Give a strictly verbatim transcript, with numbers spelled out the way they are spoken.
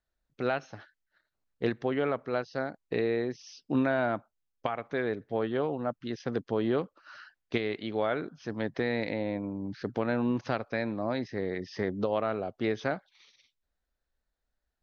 Plaza. El pollo a la plaza es una parte del pollo, una pieza de pollo que igual se mete en, se pone en un sartén, ¿no? Y se, se dora la pieza